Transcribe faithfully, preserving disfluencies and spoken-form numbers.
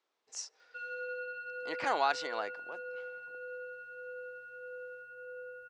It's, and you're kind of watching, you're like, what?